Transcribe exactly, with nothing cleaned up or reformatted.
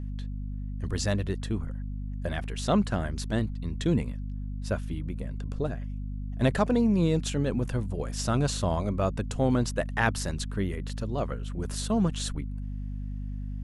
and presented it to her, and after some time spent in tuning it, Safie began to play, and accompanying the instrument with her voice, sung a song about the torments that absence creates to lovers with so much sweetness.